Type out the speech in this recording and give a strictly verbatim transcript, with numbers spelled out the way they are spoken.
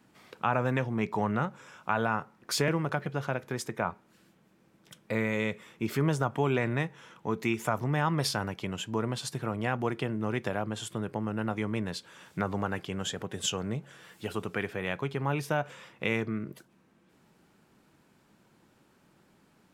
Άρα δεν έχουμε εικόνα, αλλά ξέρουμε κάποια από τα χαρακτηριστικά. Ε, οι φήμες να πω λένε ότι θα δούμε άμεσα ανακοίνωση. Μπορεί μέσα στη χρονιά, μπορεί και νωρίτερα, μέσα στον επόμενο ένα-δύο μήνες, να δούμε ανακοίνωση από την Sony για αυτό το περιφερειακό και μάλιστα. Ε,